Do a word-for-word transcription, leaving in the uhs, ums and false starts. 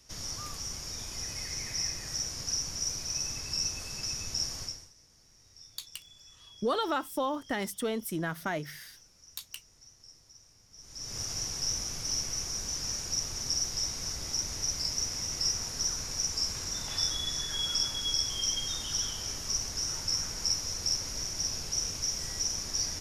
one over four times twenty na five.